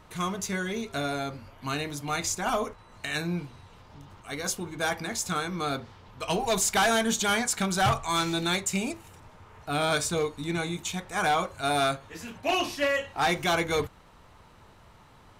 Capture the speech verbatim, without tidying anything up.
commentary. Uh, my name is Mike Stout, and I guess we'll be back next time. Uh, oh, oh, Skylanders Giants comes out on the nineteenth. Uh, so, you know, you check that out. Uh, this is bullshit! I gotta go.